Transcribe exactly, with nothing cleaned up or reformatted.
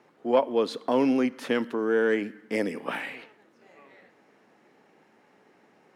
what was only temporary anyway.